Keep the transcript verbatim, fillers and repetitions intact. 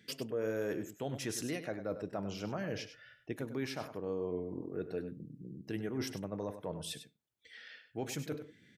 чтобы в том числе, когда ты там сжимаешь, ты как бы и шахту это, тренируешь, чтобы она была в тонусе. В общем-то,